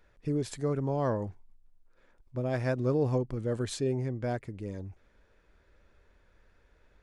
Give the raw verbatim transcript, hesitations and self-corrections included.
He was to go tomorrow, but I had little hope of ever seeing him back again.